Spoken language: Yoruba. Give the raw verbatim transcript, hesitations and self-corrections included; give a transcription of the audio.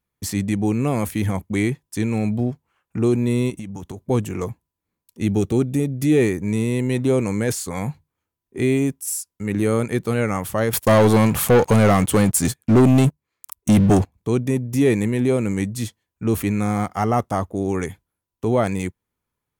Èsì ìdìbò náà fi hàn pé Tinubu ló ní ìbò tó pọ̀ jùlọ. Ìbò tó dín díẹ̀ ní mílíọ̀nù mẹ́sàn-án eight million eight hundred five thousand four hundred twenty ló ní. Ìbò tó dín díẹ̀ ní mílíọ̀nù méjì ló fi na alátakò rẹ̀ tó wà ní ipò.